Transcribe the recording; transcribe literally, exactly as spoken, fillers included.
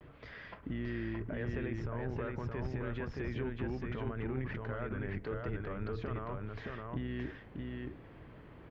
E aí essa eleição, essa vai eleição acontecer vai no dia seis de outubro, de uma maneira unificada, né, em todo o território nacional. E, e